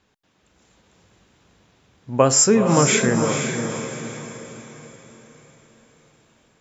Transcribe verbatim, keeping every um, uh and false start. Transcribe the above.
басы в машину